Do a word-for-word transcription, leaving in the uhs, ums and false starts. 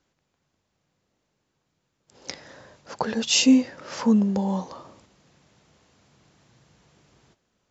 включи футбол